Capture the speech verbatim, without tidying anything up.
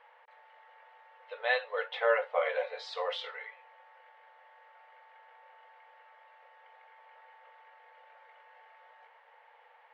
The men were terrified at his sorcery.